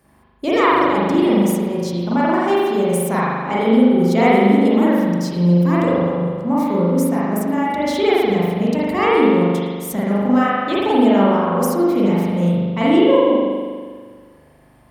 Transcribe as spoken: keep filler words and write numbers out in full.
Yana kan addinin Musulunci kamar mahaifiyarsa. Ali Nuhu jarumi ne marubuci mai bada umarni kuma furodusa a masana'antar shirya fina-finai ta Kannywood, sannan kuma yakan yi rawa a wasu fina-finai. Ali Nuhu